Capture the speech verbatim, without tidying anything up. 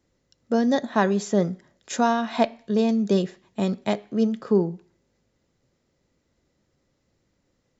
Bernard Harrison Chua Hak Lien Dave and Edwin Koo